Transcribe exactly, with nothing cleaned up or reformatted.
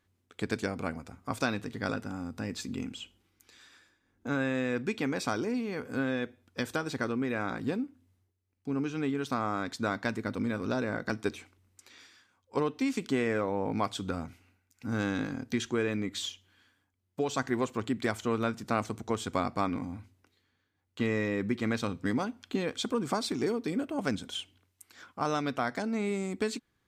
και τέτοια πράγματα. Αυτά είναι και καλά τα, τα έιτς τι games. Ε, μπήκε μέσα, λέει, ε, επτά δισεκατομμύρια γεν, που νομίζω είναι γύρω στα εξήντα κάτι εκατομμύρια δολάρια, κάτι τέτοιο. Ρωτήθηκε ο Μάτσουντα ε, τη Square Enix πώς ακριβώς προκύπτει αυτό, δηλαδή τι ήταν αυτό που κόστησε παραπάνω και μπήκε μέσα στο τμήμα, και σε πρώτη φάση λέει ότι είναι το Avengers. Αλλά μετά κάνει, παίζει